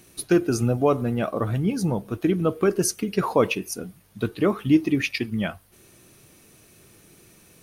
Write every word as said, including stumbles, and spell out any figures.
допустити зневоднення організму, потрібно пити скільки хочеться – до трьох літрів щодня.